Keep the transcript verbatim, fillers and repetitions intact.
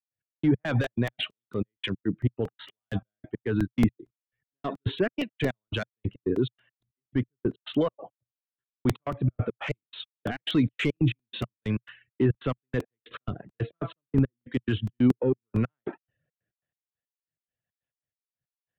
you have that natural inclination for people to slide back because it's easy. Now, the second challenge, I think, is because it's slow. We talked about the pace. Actually changing something is something that takes time. It's not something that you could just do overnight.